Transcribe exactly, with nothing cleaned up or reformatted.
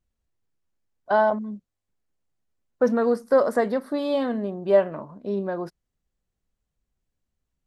Am, pues me gustó, o sea, yo fui en invierno y me gustó.